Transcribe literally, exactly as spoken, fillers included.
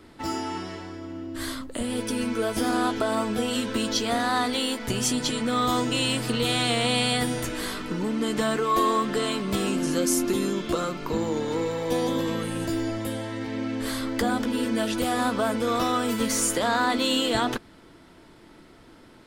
Эти глаза полны печали тысячи долгих лет. Лунной дорогой в них застыл покой. Капли дождя водой не стали, а